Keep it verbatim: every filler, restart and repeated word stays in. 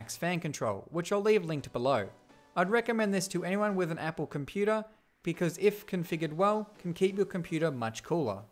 fan control, which I'll leave linked below. I'd recommend this to anyone with an Apple computer because if configured well, can keep your computer much cooler.